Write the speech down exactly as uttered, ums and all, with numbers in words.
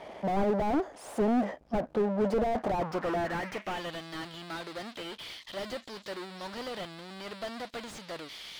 ಮಾಲ್ವಾ, ಸಿಂಧ್ ಮತ್ತು ಗುಜರಾತ್ ರಾಜ್ಯಗಳ ರಾಜ್ಯಪಾಲರನ್ನಾಗಿ ಮಾಡುವಂತೆ ರಜಪೂತರು ಮೊಘಲರನ್ನು ನಿರ್ಬಂಧಪಡಿಸಿದರು.